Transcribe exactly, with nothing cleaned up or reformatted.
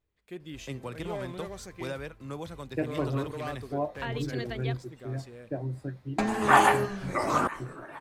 ¿Qué dici? En cualquier Io momento puede haber nuevos acontecimientos. Ha dicho Netanyahu.